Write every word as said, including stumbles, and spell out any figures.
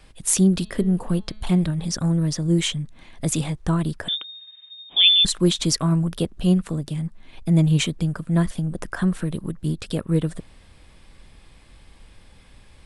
It seemed he couldn't quite depend on his own resolution, as he had thought he could. He just wished his arm would get painful again, and then he should think of nothing but the comfort it would be to get rid of the